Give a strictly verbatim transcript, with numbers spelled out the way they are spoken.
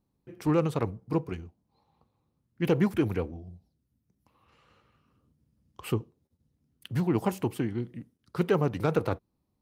줄라는 사람 물어버려요. 이게 다 미국 때문이라고. 그래서 미국을 욕할 수도 없어요. 그때만 해도 인간들은 다